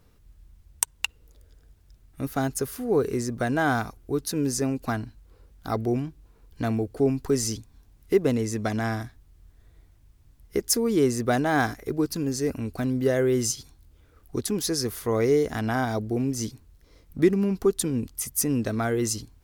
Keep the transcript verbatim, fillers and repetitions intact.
Mfantsefo wɔ edziban a wotum dze nkwan, abom na muoko mpo dzi. Ebɛn edziban a, etsew yɛ edziban a ibotum dze nkwan biara edzi. Wotum nso dze frɔe anaa abom dzi. Binom mpo tum tsitsin dɛmara dzi.